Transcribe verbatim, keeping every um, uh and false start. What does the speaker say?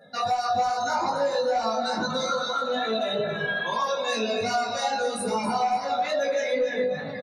मिल गई